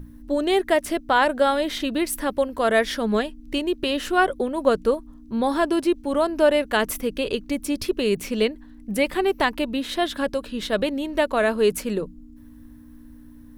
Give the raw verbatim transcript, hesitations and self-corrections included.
পুনের কাছে পারগাঁওয়ে শিবির স্থাপন করার সময় তিনি পেশওয়ার অনুগত মহাদজি পুরন্দরের কাছ থেকে একটি চিঠি পেয়েছিলেন, যেখানে তাঁকে বিশ্বাসঘাতক হিসাবে নিন্দা করা হয়েছিল।